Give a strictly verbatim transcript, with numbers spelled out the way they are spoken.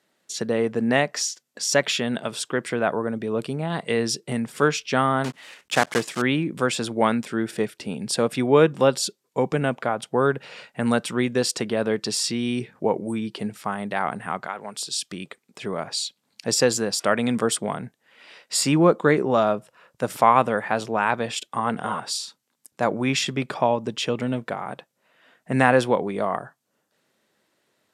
Today, the next section of scripture that we're going to be looking at is in First John chapter three, verses one through fifteen. So if you would, let's open up God's word and let's read this together to see what we can find out and how God wants to speak through us. It says this, starting in verse one, "See what great love the Father has lavished on us, that we should be called the children of God, and that is what we are.